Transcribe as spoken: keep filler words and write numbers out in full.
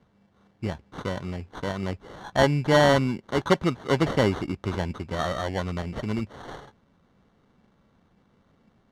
Yeah, certainly, certainly. And um, a couple of other shows that you've presented that I, I want to mention. I mean,